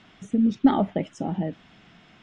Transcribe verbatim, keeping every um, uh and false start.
nicht mehr aufrechtzuerhalten.